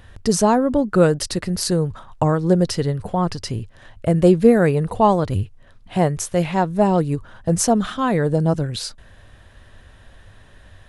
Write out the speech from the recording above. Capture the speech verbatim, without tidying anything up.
Desirable goods to consume are limited in quantity, and they vary in quality. Hence, they have value and some higher than others.